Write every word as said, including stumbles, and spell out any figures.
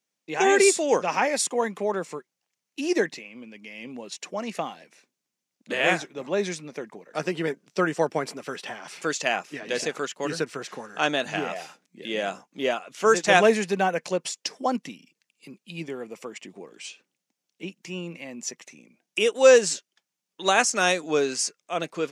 The thirty-four. Highest, the highest scoring quarter for either team in the game was twenty-five. The, yeah. Blazer, the Blazers in the third quarter. I think you meant thirty-four points in the first half. First half. Yeah, did I say first quarter? You said first quarter. I meant half. Yeah. Yeah. yeah. yeah. First the, half. The Blazers did not eclipse twenty in either of the first two quarters. eighteen and sixteen. It was, last night was unequivocally